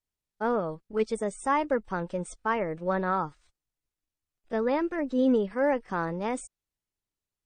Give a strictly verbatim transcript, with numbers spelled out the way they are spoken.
O, which is a cyberpunk-inspired one-off. The Lamborghini Huracan S